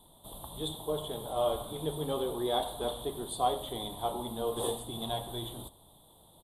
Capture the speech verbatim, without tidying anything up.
Just a question, uh, even if we know that it reacts to that particular side chain, how do we know that it's the inactivation